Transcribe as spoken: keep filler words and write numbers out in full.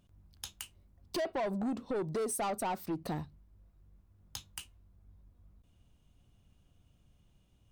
Cape of Good Hope dey South Africa.